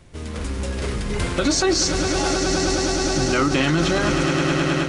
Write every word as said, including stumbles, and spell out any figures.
Did I just say no damage?